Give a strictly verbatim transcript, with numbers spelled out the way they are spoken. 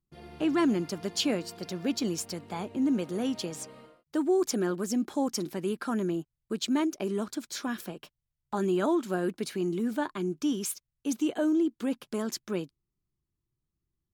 a remnant of the church that originally stood there in the Middle Ages. The watermill was important for the economy, which meant a lot of traffic. On the old road between Louvain and Diest is the only brick-built bridge.